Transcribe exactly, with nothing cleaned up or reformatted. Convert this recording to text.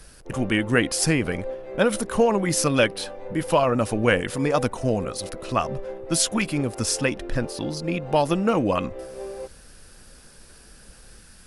It will be a great saving, and if the corner we select be far enough away from the other corners of the club, the squeaking of the slate pencils need bother no one.